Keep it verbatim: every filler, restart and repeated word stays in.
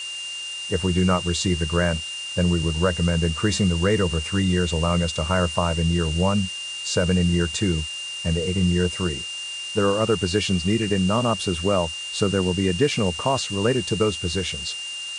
If we do not receive the grant, then we would recommend increasing the rate over three years, allowing us to hire five in year one, seven in year two, and eight in year three. There are other positions needed in non-ops as well, so there will be additional costs related to those positions.